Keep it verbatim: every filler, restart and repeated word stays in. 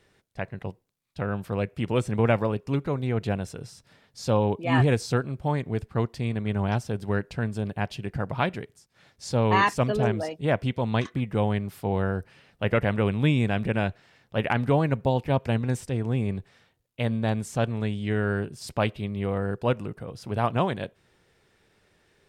technical term for like people listening, but whatever, like gluconeogenesis. So yes. you hit a certain point with protein amino acids where it turns in actually to carbohydrates. So Absolutely. sometimes, yeah, people might be going for like, okay, I'm going lean. I'm going to like, I'm going to bulk up and I'm going to stay lean. And then suddenly you're spiking your blood glucose without knowing it.